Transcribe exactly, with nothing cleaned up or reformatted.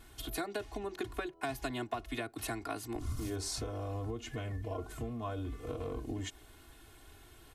Ստության դեպքում ընդգրկվել հայաստանյան պատվիրակության կազմում։ Ես ոչ միայն Բաքվում, այլ ուրիշ